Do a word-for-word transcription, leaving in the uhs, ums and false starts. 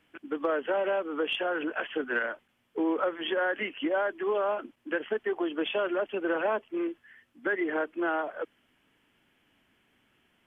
ببازارة ببشار الأسد را وأفجاليك يا دوا درفتي قوش بشار الأسد را هاتن بري هاتنا